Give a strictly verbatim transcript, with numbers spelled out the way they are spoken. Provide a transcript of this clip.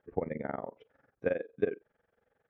pointing out that that